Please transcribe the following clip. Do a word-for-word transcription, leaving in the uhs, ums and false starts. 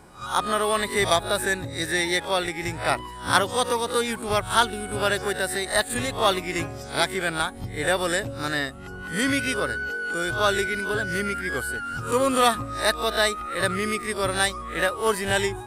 আপনারা অনেকেই ভাবতেছেন এই যে এই কোয়ালিটি গ্রিডিং কার আর কত কত ইউটিউবার ফালতু ইউটিউবারে কইতাছে অ্যাকচুয়ালি কোয়ালিটি গ্রিডিং রাখিবেন না, এটা বলে মানে মিমিক্রি করে। তো এই কোয়ালিটি গ্রিডিং বলে মিমিক্রি করছে। তো বন্ধুরা এক কথাই এটা মিমিক্রি করে নাই, এটা অরিজিনালি